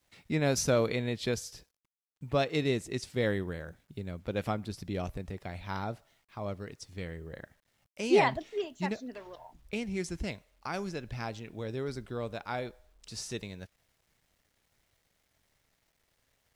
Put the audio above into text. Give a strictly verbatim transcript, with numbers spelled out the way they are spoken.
You know, so, and it's just, but it is, it's very rare, you know, but if I'm just to be authentic, I have, however, it's very rare. And, yeah, that's the exception you know, to the rule. And here's the thing. I was at a pageant where there was a girl that I just sitting in the